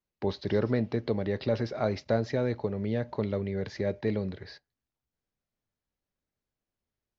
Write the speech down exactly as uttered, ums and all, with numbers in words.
Posteriormente tomaría clases a distancia de economía con la Universidad de Londres.